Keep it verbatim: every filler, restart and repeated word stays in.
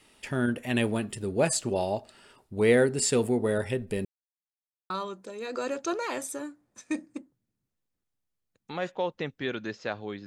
turned and I went to the west wall where the silverware had been. Alta, e agora eu tô nessa. Mas qual o tempero desse arroz?